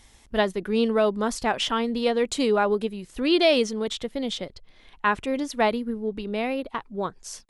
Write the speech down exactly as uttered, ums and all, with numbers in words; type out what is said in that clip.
But as the green robe must outshine the other two, I will give you three days in which to finish it. After it is ready, we will be married at once."